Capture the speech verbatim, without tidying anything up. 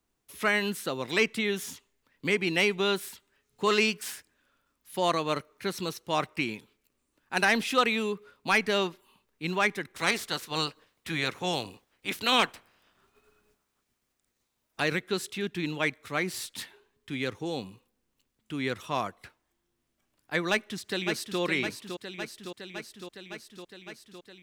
friends, our relatives, maybe neighbors, colleagues for our Christmas party. And I'm sure you might have invited Christ as well to your home. If not, I request you to invite Christ to your home, to your heart. I would like to tell you a story.